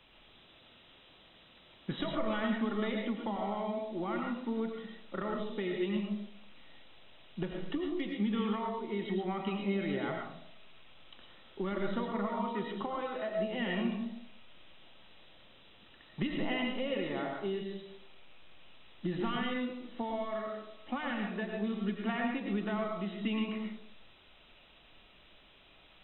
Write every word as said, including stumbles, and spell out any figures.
The soccer lines were laid to follow one foot row spacing. The two feet middle row is walking area, where the soccer hose is coiled at the end. This end area is designed for plants that will be planted without distinct